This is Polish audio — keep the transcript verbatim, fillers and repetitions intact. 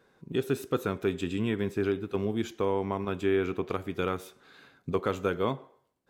Jesteś specem w tej dziedzinie, więc jeżeli ty to mówisz, to mam nadzieję, że to trafi teraz do każdego.